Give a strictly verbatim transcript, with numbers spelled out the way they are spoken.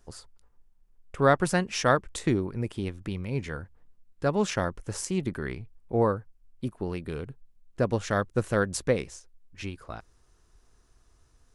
To represent sharp two in the key of B major, double sharp the C degree, or, equally good, double sharp the third space, G clef.